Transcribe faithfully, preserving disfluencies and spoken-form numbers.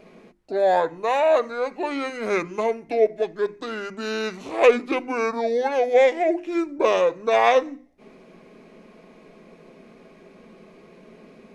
ก่อนหน้านี้ก็ยังเห็นทำตัวปกติดีใครจะไม่รู้นะว่าเขาคิดแบบนั้น